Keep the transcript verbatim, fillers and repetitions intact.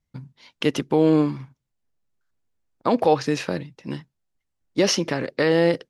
Que é tipo um. É um corte diferente, né? E assim, cara, é.